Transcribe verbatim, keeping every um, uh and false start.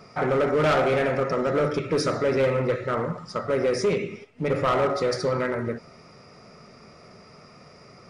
పిల్లలకు కూడా వీలైనంత తొందరలో కిట్ సప్లై చేయమని చెప్తాము. సప్లై చేసి మీరు ఫాలో అప్ చేస్తూ ఉండండి అని చెప్పి